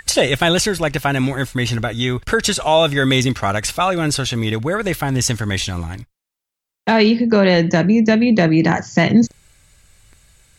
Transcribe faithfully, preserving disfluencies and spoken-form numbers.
Today, if my listeners would like to find out more information about you, purchase all of your amazing products, follow you on social media, where would they find this information online? Uh, you could go to w w w dot sentence